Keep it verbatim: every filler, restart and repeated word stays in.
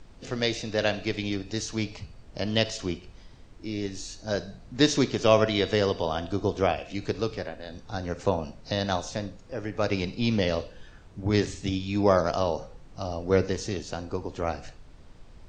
information that I'm giving you this week and next week is, uh, this week is already available on Google Drive. You could look at it in, on your phone, and I'll send everybody an email with the U R L uh, where this is on Google Drive.